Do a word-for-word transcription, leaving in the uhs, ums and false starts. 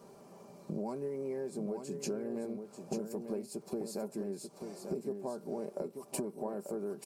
Wandering years in which a journeyman went from place to place after his Lincoln Park went uh, to acquire further